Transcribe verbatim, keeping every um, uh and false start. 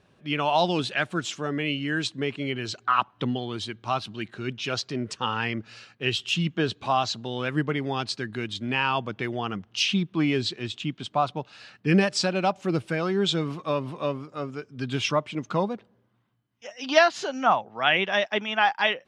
You know, all those efforts for many years, making it as optimal as it possibly could, just in time, as cheap as possible. Everybody wants their goods now, but they want them cheaply, as, as cheap as possible. Didn't that set it up for the failures of, of, of, of the, the disruption of COVID? Yes and no, right? I, I mean, I, I